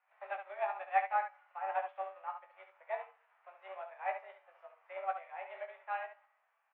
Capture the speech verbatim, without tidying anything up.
In der Früh haben wir Werktag zweieinhalb Stunden nach Betrieb beginnen, von sieben Uhr dreißig bis um zehn Uhr die Reinigungsmöglichkeit.